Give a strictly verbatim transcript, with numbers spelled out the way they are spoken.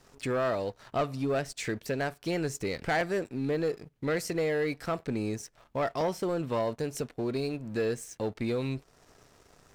withdrawal of U S troops in Afghanistan. Private mercenary companies are also involved in supporting this opium